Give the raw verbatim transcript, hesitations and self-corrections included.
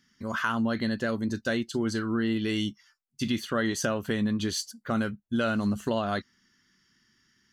or how am I going to delve into data? Or is it really, did you throw yourself in and just kind of learn on the fly?